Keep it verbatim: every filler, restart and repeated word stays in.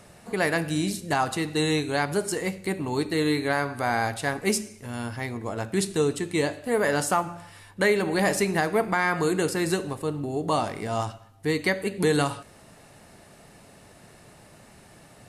Cái này đăng ký đào trên Telegram rất dễ, kết nối Telegram và trang X à, hay còn gọi là Twitter trước kia. Thế vậy là xong. Đây là một cái hệ sinh thái web ba mới được xây dựng và phân bố bởi uh, vê kép ích bê lờ.